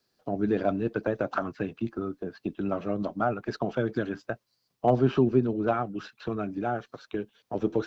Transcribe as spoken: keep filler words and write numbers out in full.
On veut les ramener peut-être à trente-cinq pieds, là, ce qui est une largeur normale. Qu'est-ce qu'on fait avec le restant? On veut sauver nos arbres aussi qui sont dans le village parce qu'on ne veut pas